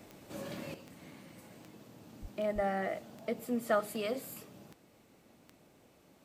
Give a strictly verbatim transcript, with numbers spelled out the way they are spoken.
And uh, it's in Celsius.